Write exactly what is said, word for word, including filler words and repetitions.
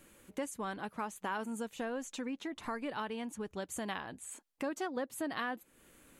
This one across thousands of shows to reach your target audience with Libsyn Ads. Go to Libsyn Ads.